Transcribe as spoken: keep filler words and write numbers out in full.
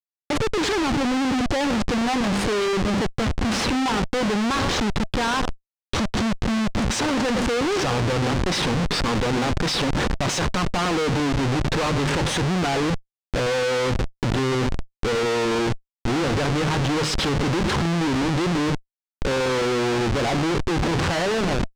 On fait quelque chose un peu militaire justement dans, ces, dans cette percussion un peu de marche en tout cas, qui, qui, qui, qui change le fait. Ça en donne l'impression, ça en donne l'impression. Alors, certains parlent de, de victoire des forces du mal, euh, de euh, oui, un dernier adieu qui a été détruit, le monde des mots. Euh, voilà, mais au contraire,